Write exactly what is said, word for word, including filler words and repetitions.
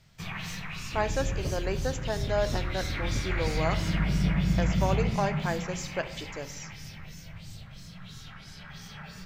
Prices in the latest tender ended mostly lower, as falling oil prices spread jitters.